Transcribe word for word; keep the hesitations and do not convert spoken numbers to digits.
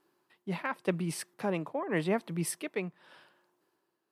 You have to be cutting corners. You have to be skipping.